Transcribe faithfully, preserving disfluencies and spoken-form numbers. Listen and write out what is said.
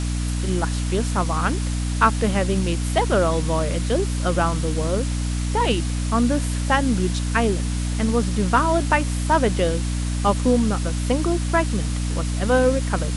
In Lakshadweep Savant, after having made several voyages around the world, died on the Sandwich Islands and was devoured by savages, of whom not a single fragment was ever recovered.